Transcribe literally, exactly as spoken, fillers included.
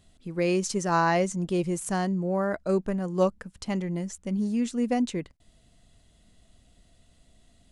He raised his eyes and gave his son more open a look of tenderness than he usually ventured.